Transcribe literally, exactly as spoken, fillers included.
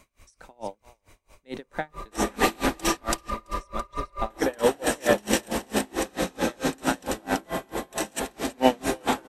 It's called Made a Practice of as much as possible.